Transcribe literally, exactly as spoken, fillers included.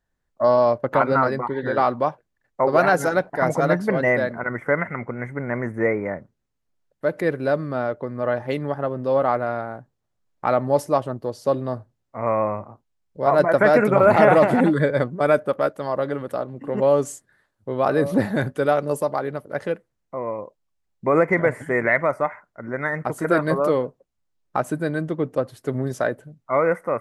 اه فاكر قعدنا فضلنا على قاعدين طول الليل البحر. على البحر. طب او انا احنا هسألك احنا ما كناش هسألك سؤال بننام، تاني. انا مش فاهم احنا ما كناش بننام ازاي يعني. فاكر لما كنا رايحين واحنا بندور على على مواصلة عشان توصلنا، اه اه وانا ما فاكر اتفقت مع ده. الراجل وانا اتفقت مع الراجل بتاع الميكروباص، وبعدين اه طلع نصب علينا في الاخر. اه بقول لك ايه، بس لعبها صح، قال لنا انتوا حسيت كده ان خلاص. انتوا حسيت ان انتوا كنتوا هتشتموني ساعتها. اه يا اسطى